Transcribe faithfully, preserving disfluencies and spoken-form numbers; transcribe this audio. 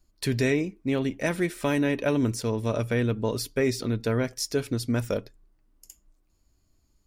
Today, nearly every finite element solver available is based on the direct stiffness method.